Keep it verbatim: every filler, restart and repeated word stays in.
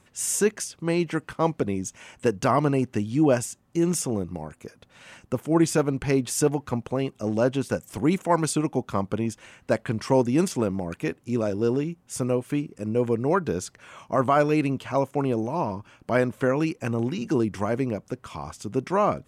six major companies that dominate the U S insulin market. The forty-seven page civil complaint alleges that three pharmaceutical companies that control the insulin market, Eli Lilly, Sanofi, and Novo Nordisk, are violating California law by unfairly and illegally driving up the cost of the drug.